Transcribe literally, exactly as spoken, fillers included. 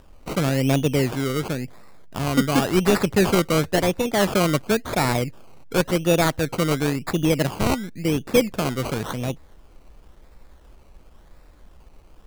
And I remember those years, and um, uh, you just appreciate those. But I think also on the flip side, it's a good opportunity to be able to have the kid conversation. Like,